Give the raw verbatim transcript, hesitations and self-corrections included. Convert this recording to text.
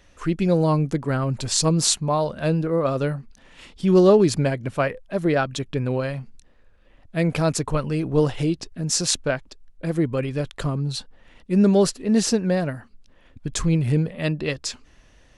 creeping along the ground to some small end or other, he will always magnify every object in the way, and consequently will hate and suspect everybody that comes, in the most innocent manner, between him and it.